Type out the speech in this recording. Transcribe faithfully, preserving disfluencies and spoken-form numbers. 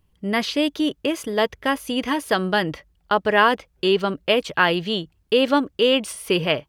नशे की इस लत का सीधा संबंध अपराध एवं एच आई वी एवं एड्स से है।